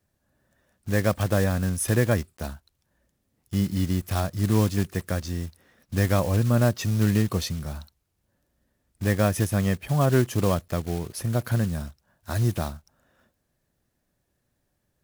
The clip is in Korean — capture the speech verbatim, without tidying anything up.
내가 받아야 하는 세례가 있다. 이 일이 다 이루어질 때까지 내가 얼마나 짓눌릴 것인가. 내가 세상에 평화를 주러 왔다고 생각하느냐? 아니다.